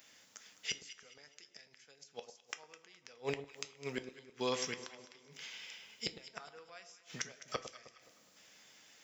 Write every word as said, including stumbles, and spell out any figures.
His dramatic entrance was probably the only thing really worth recounting in an otherwise drab affair.